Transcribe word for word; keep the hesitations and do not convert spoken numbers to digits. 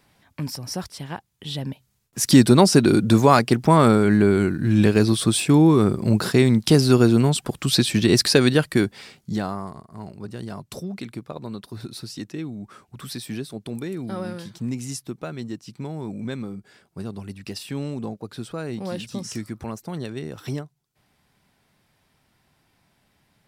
on ne s'en sortira jamais. Ce qui est étonnant, c'est de, de voir à quel point euh, le, les réseaux sociaux euh, ont créé une caisse de résonance pour tous ces sujets. Est-ce que ça veut dire qu'il y a un, un, on va dire, il y a un trou quelque part dans notre société où, où tous ces sujets sont tombés, ou ah ouais, qui, ouais. qui n'existent pas médiatiquement, ou même euh, on va dire dans l'éducation ou dans quoi que ce soit, et ouais, qui, qui, que, que pour l'instant il n'y avait rien?